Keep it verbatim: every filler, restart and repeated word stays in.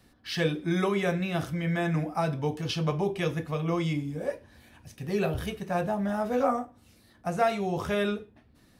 של לא יניח ממנו עד בוקר, שבבוקר זה כבר לא יהיה. אז כדי להרחיק את האדם מהעבירה, אזי הוא אוכל